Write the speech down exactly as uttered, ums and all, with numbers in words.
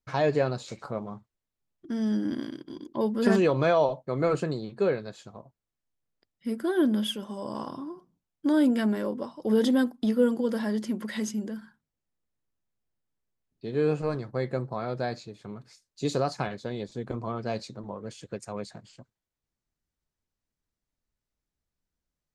还有这样的时刻吗？嗯，我不太就是有没有有没有是你一个人的时候？一个人的时候啊，那应该没有吧？我在这边一个人过得还是挺不开心的。也就是说，你会跟朋友在一起，什么？即使它产生，也是跟朋友在一起的某个时刻才会产生。